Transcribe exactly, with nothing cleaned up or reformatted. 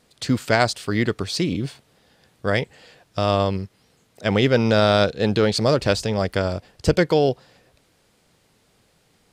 too fast for you to perceive, right? Um, and we even, uh, in doing some other testing, like a typical